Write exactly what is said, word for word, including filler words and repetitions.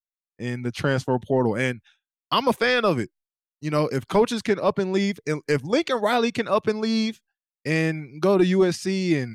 in the transfer portal. And I'm a fan of it. You know, if coaches can up and leave, if Lincoln Riley can up and leave and go to U S C and